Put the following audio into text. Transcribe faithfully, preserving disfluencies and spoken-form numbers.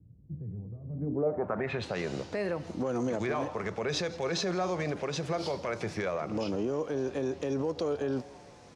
Que también se está yendo. Pedro. Bueno, mira, cuidado, primer... porque por ese, por ese lado viene, por ese flanco aparece Ciudadanos. Bueno, yo el, el, el voto, el